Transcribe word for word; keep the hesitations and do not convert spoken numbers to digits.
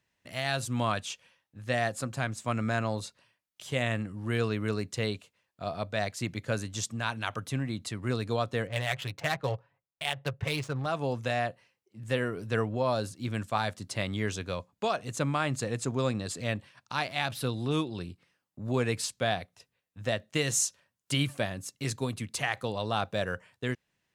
as much that sometimes fundamentals can really, really take a, a backseat because it's just not an opportunity to really go out there and actually tackle at the pace and level that there there was even five to ten years ago. But it's a mindset, it's a willingness, and I absolutely would expect that this defense is going to tackle a lot better. There's